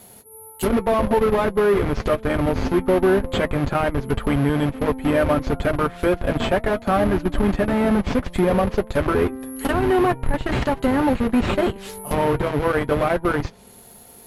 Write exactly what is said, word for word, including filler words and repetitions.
Join the Baum Holder Library in the Stuffed Animals Sleepover. Check-in time is between noon and four p m on September fifth, and check-out time is between ten a m and six p m on September eighth. How do I know my precious stuffed animals will be safe? Oh, don't worry, the library's